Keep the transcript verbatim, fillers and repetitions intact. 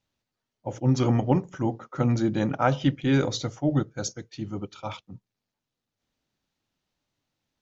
Auf unserem Rundflug können Sie den Archipel aus der Vogelperspektive betrachten.